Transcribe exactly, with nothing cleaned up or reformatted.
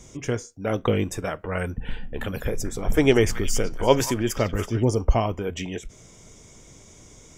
interest now going to that brand and kind of collecting. So I think it makes good sense. But obviously with this collaboration, it wasn't part of the Genius.